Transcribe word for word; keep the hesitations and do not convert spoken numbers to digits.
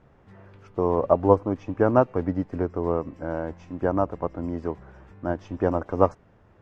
что областной чемпионат, победитель этого чемпионата потом ездил на чемпионат Казахстана.